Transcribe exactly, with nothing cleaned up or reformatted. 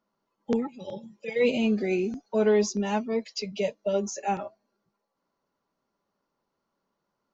Orville, very angry, orders Maverick to get Bugs out.